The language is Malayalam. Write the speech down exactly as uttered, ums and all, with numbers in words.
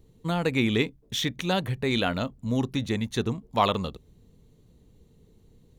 കർണാടകയിലെ ഷിഡ്ലഘട്ടയിലാണ് മൂർത്തി ജനിച്ചതും വളർന്നതും.